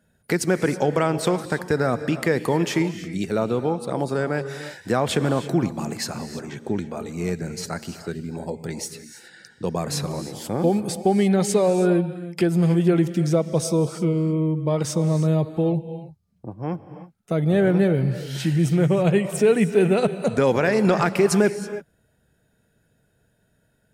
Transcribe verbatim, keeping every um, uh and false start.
Keď sme pri obrancoch, tak teda Piqué končí, výhľadovo samozrejme. Ďalšie meno Koulibaly sa hovorí, že Koulibaly je jeden z takých, ktorý by mohol prísť do Barcelony. Spom, spomína sa, ale keď sme ho videli v tých zápasoch Barcelona Neapol, uh-huh. tak neviem, neviem, či by sme ho aj chceli teda. Dobre, no a keď sme